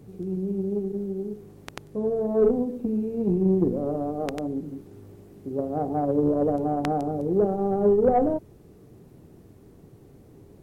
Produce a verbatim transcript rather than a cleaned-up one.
La la la la la la.